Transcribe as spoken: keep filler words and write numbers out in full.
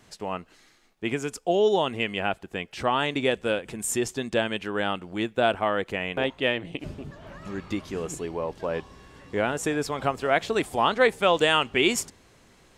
next one. Because it's all on him, you have to think. Trying to get the consistent damage around with that Hurricane. Make gaming. Ridiculously well played. You're going to see this one come through. Actually, Flandre fell down. Beast